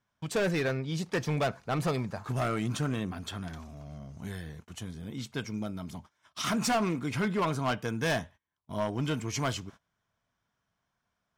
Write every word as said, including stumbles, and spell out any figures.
부천에서 일하는 이십 대 중반 남성입니다. 그 봐요. 인천에 많잖아요. 예, 부천에서는 이십 대 중반 남성. 한참 그 혈기왕성할 때인데 어, 운전 조심하시고요.